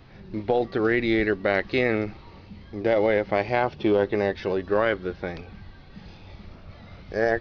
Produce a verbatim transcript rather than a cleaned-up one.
bolt the radiator back in. That way if I have to, I can actually drive the thing.